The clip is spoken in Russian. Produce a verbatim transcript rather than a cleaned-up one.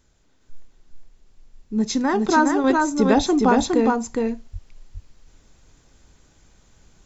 Начинаем, Начинаем праздновать, праздновать с тебя шампанское. Тебя шампанское.